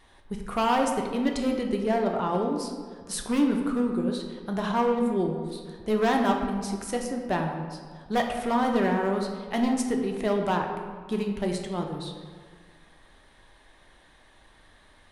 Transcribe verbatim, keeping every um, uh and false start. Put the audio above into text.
with cries that imitated the yell of owls, the scream of cougars, and the howl of wolves. They ran up in successive bounds, let fly their arrows, and instantly fell back, giving place to others.